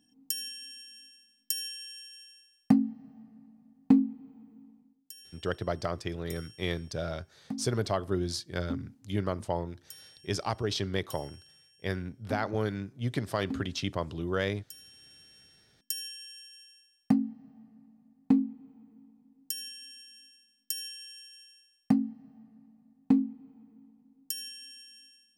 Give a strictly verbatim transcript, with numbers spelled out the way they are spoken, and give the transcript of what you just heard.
Directed by Dante Lam, and uh, cinematographer is um, Yuen Man Fong, is Operation Mekong. And that one you can find pretty cheap on Blu-ray.